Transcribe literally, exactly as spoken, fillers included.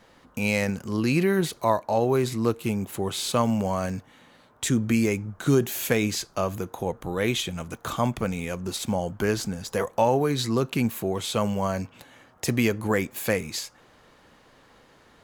And leaders are always looking for someone to be a good face of the corporation, of the company, of the small business. They're always looking for someone to be a great face.